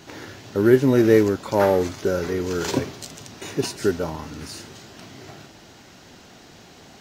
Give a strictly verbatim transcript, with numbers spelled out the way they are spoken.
Originally they were called, uh, they were Chistrodons.